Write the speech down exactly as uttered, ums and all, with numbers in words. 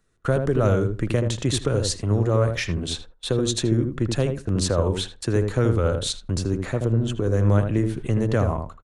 crowd below began to disperse in all directions so as to betake themselves to their coverts and to the caverns where they might live in the dark.